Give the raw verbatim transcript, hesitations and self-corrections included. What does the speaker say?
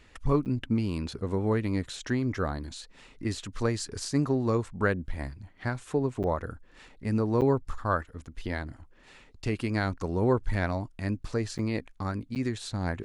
A potent means of avoiding extreme dryness is to place a single loaf bread pan, half full of water, in the lower part of the piano, taking out the lower panel and placing it on either side